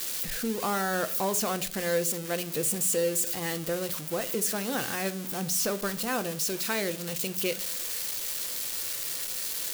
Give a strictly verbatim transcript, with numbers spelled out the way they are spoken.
who are also entrepreneurs and running businesses, and they're like, what is going on? I'm I'm so burnt out. I'm so tired. And I think it